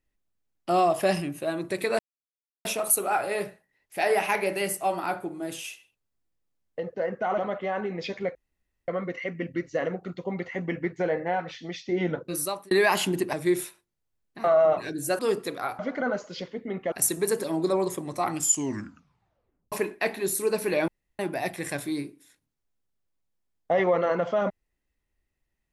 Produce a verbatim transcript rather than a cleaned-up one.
اه فاهم فاهم انت كده. شخص بقى ايه، في اي حاجه دايس اه معاكم ماشي. انت انت على كلامك يعني ان شكلك كمان بتحب البيتزا، يعني ممكن تكون بتحب البيتزا لانها مش مش تقيله. بالظبط ليه بقى؟ عشان بتبقى خفيفه يعني، بتبقى بالذات على بتبقى. فكره انا استشفيت من كلام. بس البيتزا تبقى موجوده برضه في المطاعم السوري، في الاكل السوري ده في العموم يبقى اكل خفيف. ايوه انا انا فاهم.